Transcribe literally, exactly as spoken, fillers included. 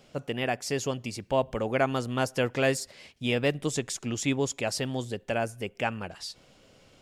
a tener acceso anticipado a programas masterclass y eventos exclusivos que hacemos detrás de cámaras.